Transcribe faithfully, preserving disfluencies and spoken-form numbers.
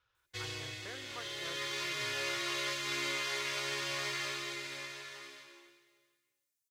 I am very much like